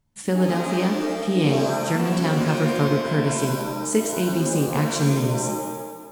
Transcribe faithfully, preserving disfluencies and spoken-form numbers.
Philadelphia, P A, Germantown cover photo courtesy, six A B C Action News.